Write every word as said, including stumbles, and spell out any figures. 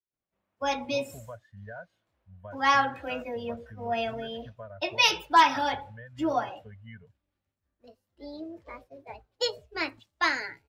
when this loud twinkle ukulele, it makes my heart joy. The steam classes are this much fun.